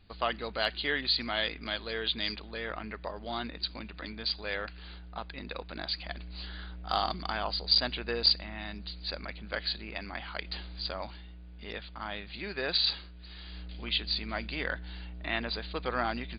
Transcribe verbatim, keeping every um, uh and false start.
If I go back here, you see my, my layer is named layer underbar one. It's going to bring this layer up into OpenSCAD. Um, I also center this and set my convexity and my height. So if I view this, we should see my gear. And as I flip it around, you can